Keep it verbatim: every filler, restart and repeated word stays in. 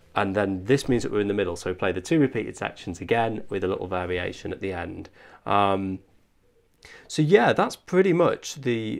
And then this means that we're in the middle. So we play the two repeated sections again with a little variation at the end. Um, so yeah, that's pretty much the